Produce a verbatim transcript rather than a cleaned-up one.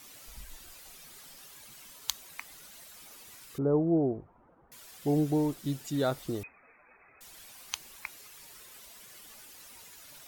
Plewo kpongbo iti afiẽ.